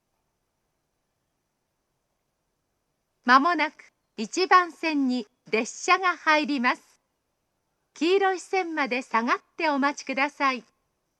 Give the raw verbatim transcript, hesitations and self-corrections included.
まもなくいちばん線に列車が入ります。黄色い線まで下がってお待ちください。